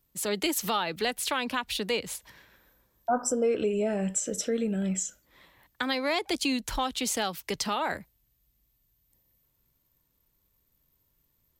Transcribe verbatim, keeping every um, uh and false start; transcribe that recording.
or this vibe. Let's try and capture this. Absolutely, yeah. It's it's really nice. And I read that you taught yourself guitar.